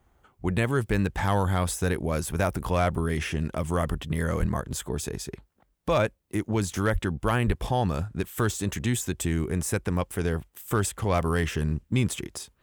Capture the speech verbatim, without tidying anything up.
would never have been the powerhouse that it was without the collaboration of Robert De Niro and Martin Scorsese. But it was director Brian De Palma that first introduced the two and set them up for their first collaboration, Mean Streets.